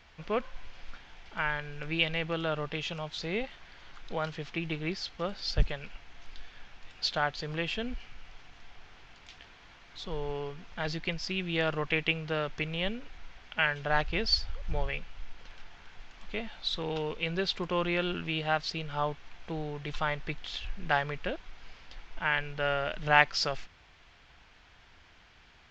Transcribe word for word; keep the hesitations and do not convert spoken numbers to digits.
input, and we enable a rotation of say one hundred fifty degrees per second. Start simulation. So as you can see, we are rotating the pinion and rack is moving. Okay, so in this tutorial we have seen how to define pitch diameter and the rack surface.